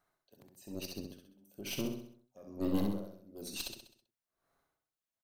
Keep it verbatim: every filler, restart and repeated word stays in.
Damit sie nicht den Typen fischen, haben wir ihnen eine übersichtliche